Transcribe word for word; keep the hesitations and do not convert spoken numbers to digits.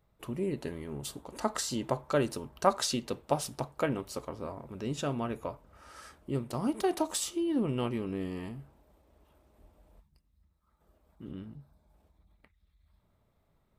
取り入れてみよう。そうか。タクシーばっかりいつも、タクシーとバスばっかり乗ってたからさ。電車もあれか。いや、だいたいタクシー移動になるよね。うん。